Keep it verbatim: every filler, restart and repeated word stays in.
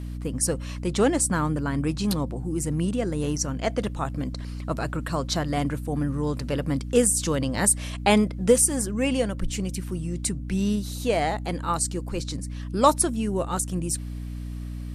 things. So they join us now on the line. Reggie Ngcobo, who is a media liaison at the Department of Agriculture, Land Reform and Rural Development, is joining us. And this is really an opportunity for you to be here and ask your questions. Lots of you were asking these questions